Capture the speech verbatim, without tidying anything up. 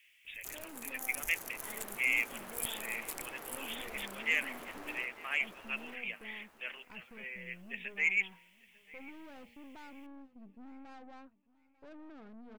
Efectivamente, eh, bueno, pues eh, podemos escoger entre máis longa dúcia de rutas de, de sendeirismo.